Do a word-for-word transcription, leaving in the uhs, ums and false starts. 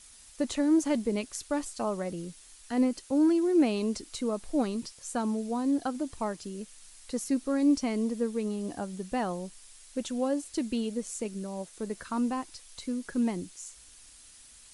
The terms had been expressed already, and it only remained to appoint some one of the party to superintend the ringing of the bell, which was to be the signal for the combat to commence.